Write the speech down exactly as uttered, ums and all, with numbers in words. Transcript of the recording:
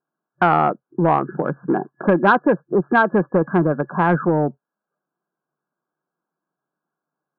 uh, law enforcement. So not just it's not just a kind of a casual